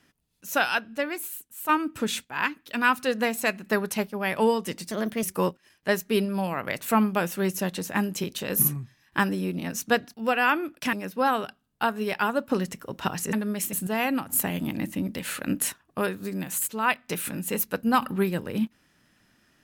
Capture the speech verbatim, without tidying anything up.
So uh, there is some pushback, and after they said that they would take away all digital in preschool, there's been more of it from both researchers and teachers mm. and the unions. But what I'm counting as well are the other political parties, and the missing, they're not saying anything different, or you know, slight differences, but not really.